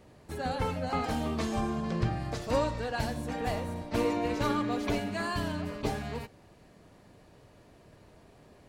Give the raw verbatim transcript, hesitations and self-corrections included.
Faute de la souplesse et des jambes au chewing-gum.